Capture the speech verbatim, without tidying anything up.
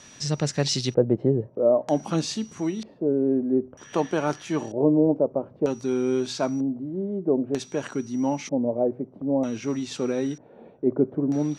C'est ça, Pascal, si je dis pas de bêtises. Euh, en principe, oui. Euh, les températures remontent à partir de samedi. Donc j'espère que dimanche, on aura effectivement un joli soleil et que tout le monde